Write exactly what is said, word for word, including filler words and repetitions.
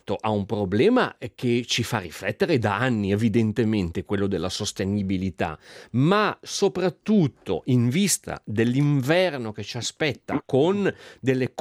a un problema che ci fa riflettere da anni, evidentemente, quello della sostenibilità, ma soprattutto in vista dell'inverno che ci aspetta, con delle